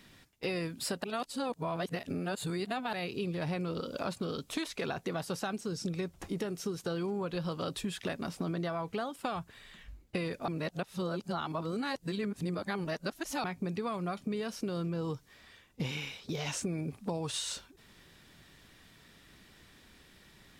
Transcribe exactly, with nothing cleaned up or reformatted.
Øh, så der lå to, hvor var så i, der var der egentlig at have noget, også noget tysk, eller det var så samtidig sådan lidt i den tid stadig uge, og det havde været Tyskland og sådan noget, men jeg var jo glad for, øh, om natten, der fået alt noget ammer ved, nej, det er lige fordi man gammel natten, der for så men det var jo nok mere sådan noget med, øh, ja, sådan vores